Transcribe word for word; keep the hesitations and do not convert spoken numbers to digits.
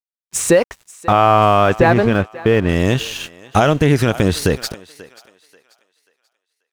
Sixth? Uh, I think Seventh? he's going to finish. I don't think he's going to finish sixth.